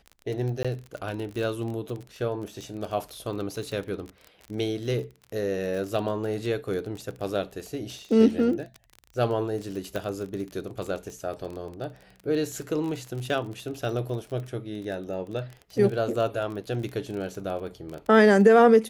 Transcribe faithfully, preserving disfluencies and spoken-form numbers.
Benim de hani biraz umudum şey olmuştu. Şimdi hafta sonunda mesela şey yapıyordum. Maili e, zamanlayıcıya koyuyordum. İşte pazartesi iş Hı hı. şeylerinde. Zamanlayıcıyla işte hazır biriktiriyordum. Pazartesi saat onda onda. Böyle sıkılmıştım, şey yapmıştım. Seninle konuşmak çok iyi geldi abla. Şimdi Yok. biraz daha devam edeceğim. Birkaç üniversite daha bakayım ben. Aynen devam et.